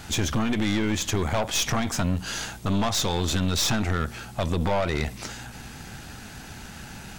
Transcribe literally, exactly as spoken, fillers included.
which is going to be used to help strengthen the muscles in the center of the body.